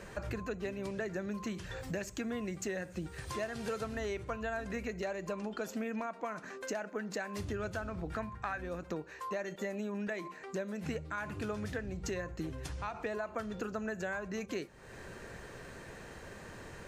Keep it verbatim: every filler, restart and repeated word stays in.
વાત કરીએ તો જેની ઊંડાઈ જમીનથી દસ કિમી નીચે હતી। ત્યારે મિત્રો તમને એ પણ જણાવી દઈએ કે જ્યારે જમ્મુ કાશ્મીરમાં પણ ચાર પોઈન્ટ ચારની તીવ્રતાનો ભૂકંપ આવ્યો હતો ત્યારે તેની ઊંડાઈ જમીનથી આઠ કિલોમીટર નીચે હતી। આ પહેલાં પણ મિત્રો તમને જણાવી દઈએ કે